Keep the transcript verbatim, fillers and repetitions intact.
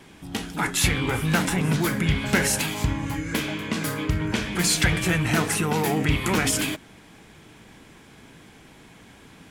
A two of nothing would be best. With strength and health you'll all be blessed.